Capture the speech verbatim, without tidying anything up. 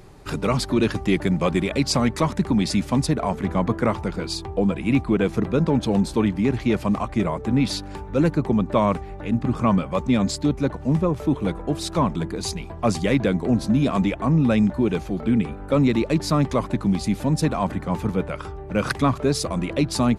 Gedragskode geteken wat deur die Uitsaai Klagtekommissie van Suid-Afrika bekragtig is. Onder hierdie kode verbind ons ons tot die weergee van akkurate nuus, billike kommentaar en programme wat nie aanstootlik, onwelvoeglik of skadelik is nie. As jy dink ons nie aan die aanlyn kode voldoen nie, kan jy die Uitsaai Klagtekommissie van Suid-Afrika verwittig. Rig klagtes aan die Uitsaai